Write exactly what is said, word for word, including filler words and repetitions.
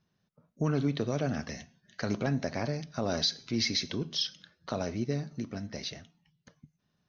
Una lluitadora nata que li planta cara a les vicissituds que la vida li planteja.